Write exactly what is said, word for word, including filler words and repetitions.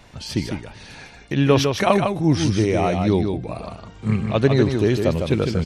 Siga. Los, Los caucus de Iowa. ¿Ha tenido usted esta noche la sensación